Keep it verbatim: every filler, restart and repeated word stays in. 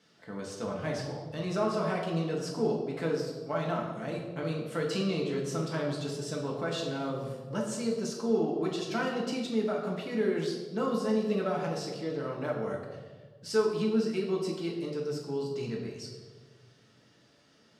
was still in high school. And he's also hacking into the school because why not, right? I mean, for a teenager, it's sometimes just a simple question of, let's see if the school, which is trying to teach me about computers, knows anything about how to secure their own network. So he was able to get into the school's database.